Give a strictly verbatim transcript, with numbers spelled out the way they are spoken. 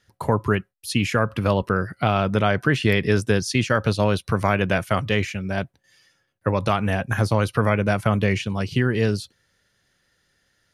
corporate C Sharp developer uh, that I appreciate is that C Sharp has always provided that foundation that, or well, .NET has always provided that foundation. Like here is